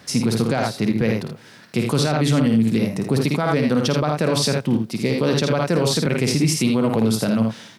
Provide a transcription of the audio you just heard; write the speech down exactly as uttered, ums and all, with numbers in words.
in questo caso ti ripeto, che cosa ha bisogno il mio cliente? Questi qua vendono ciabatte rosse a tutti, che quelle ciabatte rosse perché si distinguono quando stanno